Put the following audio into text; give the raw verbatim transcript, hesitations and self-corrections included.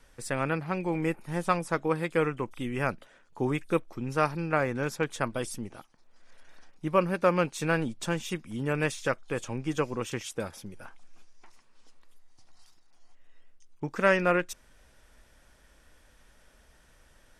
발생하는 항공 및 해상사고 해결을 돕기 위한 고위급 군사 한라인을 설치한 바 있습니다. 이번 회담은 지난 이천십이 년에 시작돼 정기적으로 실시되었습니다. 우크라이나를